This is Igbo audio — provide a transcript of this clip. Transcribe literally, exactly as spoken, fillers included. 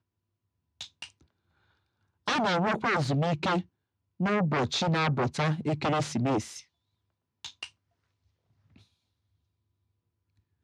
A na-enwekwa ezumike n'ụbọchị na-abọta ekeresimesi.